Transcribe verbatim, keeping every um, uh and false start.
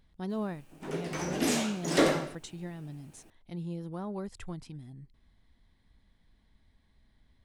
My lord, I have great men to offer to your eminence, and he is well worth twenty men.